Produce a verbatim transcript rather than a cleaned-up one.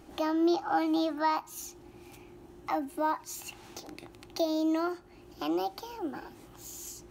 Kami universe of volcano and a camera.